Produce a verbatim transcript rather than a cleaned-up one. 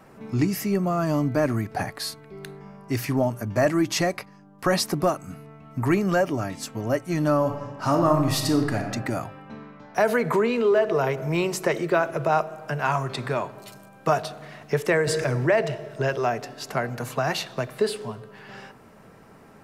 Lithium-ion battery packs. If you want a battery check, press the button. Green L E D lights will let you know how long you still got to go. Every green L E D light means that you got about an hour to go. But if there is a red L E D light starting to flash, like this one,